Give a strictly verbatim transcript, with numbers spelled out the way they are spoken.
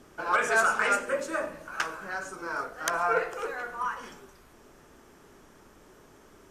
What is this, a heist picture? I'll pass them out. Uh,